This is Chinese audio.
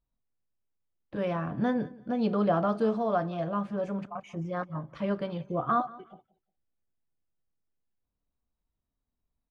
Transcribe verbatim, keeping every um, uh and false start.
对呀，那那你都聊到最后了，你也浪费了这么长时间了，他又跟你说啊。